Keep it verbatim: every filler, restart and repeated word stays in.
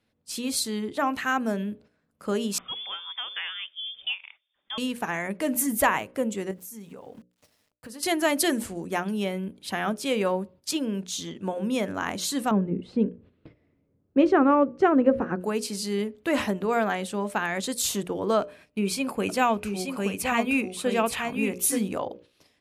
其实让他们可以反而更自在，更觉得自由。可是现在政府扬言想要借由禁止蒙面来释放女性，没想到这样的一个法规其实对很多人来说反而是褫夺了女性回教徒可以参与社交场域的自由。